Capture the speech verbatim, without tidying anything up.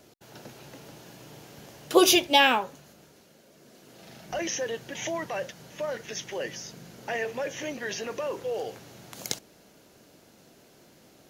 Push it now. I said it before that. Fuck this place. I have my fingers in a boat hole.